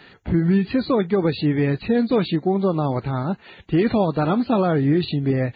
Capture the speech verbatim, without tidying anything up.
부미 최소 교부시베 천조시 공존나오타 데이터 다람살라 유시베